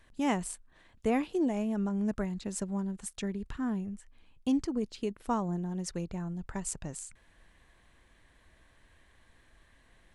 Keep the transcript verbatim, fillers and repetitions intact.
Yes, there he lay among the branches of one of the sturdy pines, into which he had fallen on his way down the precipice.